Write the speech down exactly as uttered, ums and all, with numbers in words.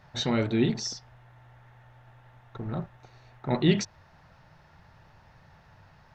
fonction f de x, comme là, quand x